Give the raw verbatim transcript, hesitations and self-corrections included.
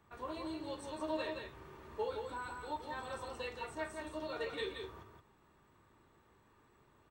トレーニングを積むことでこういった大きなマラソンで活躍することができる